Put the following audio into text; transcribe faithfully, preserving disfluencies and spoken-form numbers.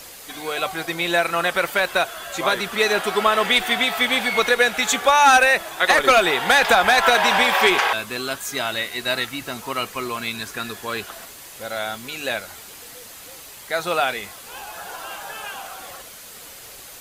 La presa di Miller non è perfetta, ci Vai. va di piede il tucumano Biffi, Biffi, Biffi potrebbe anticipare, eccola, eccola lì. lì, meta, meta di Biffi del laziale e dare vita ancora al pallone, innescando poi per Miller. Casolari,